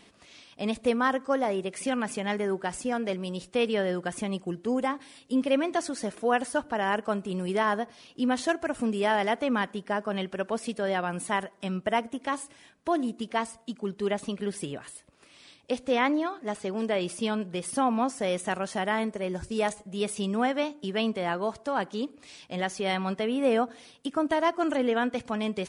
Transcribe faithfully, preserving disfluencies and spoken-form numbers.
En este marco, la Dirección Nacional de Educación del Ministerio de Educación y Cultura incrementa sus esfuerzos para dar continuidad y mayor profundidad a la temática con el propósito de avanzar en prácticas, políticas y culturas inclusivas. Este año, la segunda edición de Somos se desarrollará entre los días diecinueve y veinte de agosto aquí, en la ciudad de Montevideo, y contará con relevantes ponentes